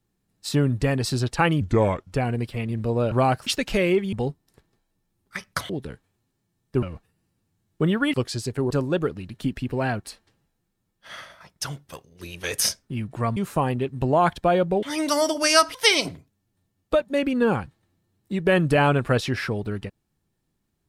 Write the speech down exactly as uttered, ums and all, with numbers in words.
Soon, Dennis is a tiny dot down in the canyon below. Rock reach the cave. I colder. The when you read, it looks as if it were deliberately to keep people out. I don't believe it. You grumble. You find it blocked by a boulder. Climbed all the way up thing. But maybe not. You bend down and press your shoulder again.